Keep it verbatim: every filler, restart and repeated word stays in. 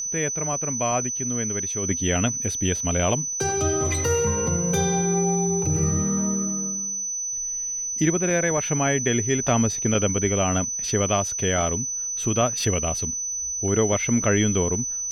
എത്രമാത്രം ബാധിക്കുന്നു എന്ന് പരിശോധിക്കുകയാണ് എസ് ബി എസ് മലയാളം. ഇരുപതിലേറെ വർഷമായി ഡൽഹിയിൽ താമസിക്കുന്ന ദമ്പതികളാണ് ശിവദാസ് കെ ആറും സുധ ശിവദാസും. ഓരോ വർഷം കഴിയുന്തോറും